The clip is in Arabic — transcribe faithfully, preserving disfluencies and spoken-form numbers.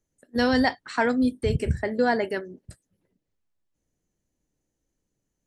لا لا، حرام يتاكل، خلوه على جنب.